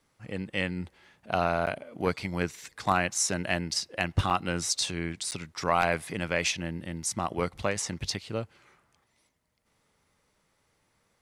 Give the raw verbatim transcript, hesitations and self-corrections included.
in in uh, working with clients and, and, and partners to sort of drive innovation in, in smart workplace in particular?